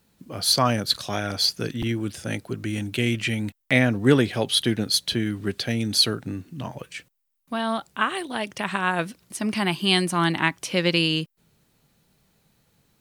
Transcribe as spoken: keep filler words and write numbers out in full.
a science class that you would think would be engaging and really help students to retain certain knowledge? Well, I like to have some kind of hands-on activity.